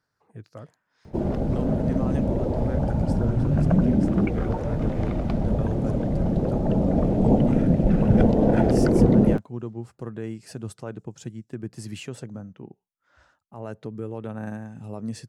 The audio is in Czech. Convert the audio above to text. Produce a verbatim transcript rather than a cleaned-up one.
Je to tak? No, minimálně podle toho, jak taky stavím statistiky, sice na nějakou dobu v prodejích se dostaly do popředí ty byty z vyššího segmentu, ale to bylo dané hlavně